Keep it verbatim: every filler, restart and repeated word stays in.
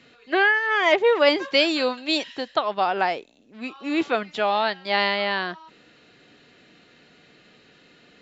No, no, no. Every Wednesday you meet to talk about like we we from John. Ya, ya, ya.